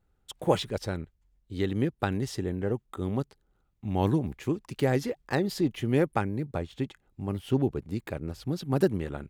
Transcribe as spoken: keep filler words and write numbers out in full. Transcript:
خۄش گژھان ییٚلہ مےٚ پننہ سلنڈرُک قیمت معلوم چھ تکیاز امہ سۭتۍ چھ مےٚ پننہ بجٹٕچ منصوبہٕ بندی کرنس منٛز مدد میلان۔